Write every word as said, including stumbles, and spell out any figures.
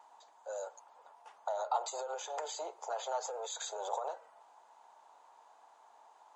ኣንቲ ዘሎ ሽግር ሲ ናሽናል ሰርቪስ ስለ ዝኾነ